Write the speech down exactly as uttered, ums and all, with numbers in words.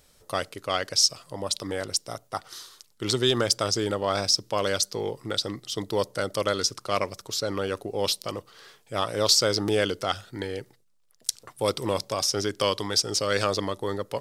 kaikki kaikessa omasta mielestä, että kyllä se viimeistään siinä vaiheessa paljastuu ne sen, sun tuotteen todelliset karvat, kun sen on joku ostanut. Ja jos ei se miellytä, niin voit unohtaa sen sitoutumisen. Se on ihan sama, kuinka